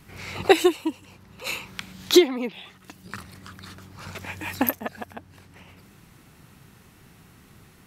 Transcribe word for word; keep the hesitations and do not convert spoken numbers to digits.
Give me that.